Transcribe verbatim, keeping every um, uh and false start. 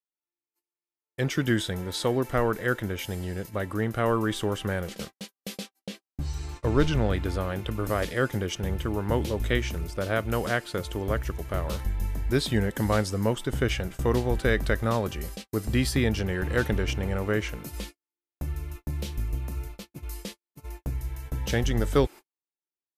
Introducing the solar-powered air conditioning unit by GreenPower Resource Management. Originally designed to provide air conditioning to remote locations that have no access to electrical power, this unit combines the most efficient photovoltaic technology with D C engineered air conditioning innovation. Changing the filter